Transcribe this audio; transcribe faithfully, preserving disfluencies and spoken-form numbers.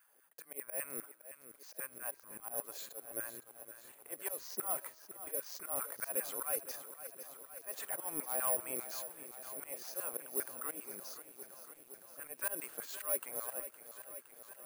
to me then, said that mild-stood man, if you're snug, if you're snug, that is right. Fetch it home by all means, you may serve it with greens. And it's handy for striking light.